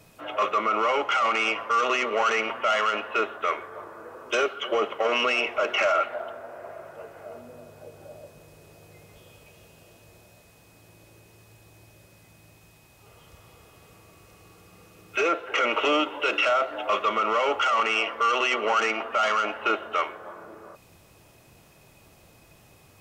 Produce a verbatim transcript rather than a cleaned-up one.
of the Monroe County Early Warning Siren System. This was only a test. This concludes the test of the Monroe County Early Warning Siren System.